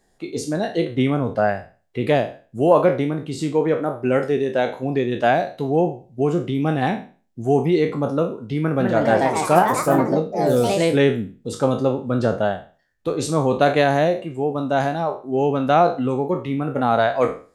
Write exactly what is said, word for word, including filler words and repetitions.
कि इसमें ना एक डीमन होता है, ठीक है, वो अगर डीमन किसी को भी अपना ब्लड दे देता है, खून दे देता है, तो वो वो जो डीमन है वो भी एक मतलब डीमन बन जाता है, उसका उसका मतलब स्लेव उसका मतलब बन जाता है। तो इसमें होता क्या है कि वो बंदा है ना, वो बंदा लोगों को डीमन बना रहा है और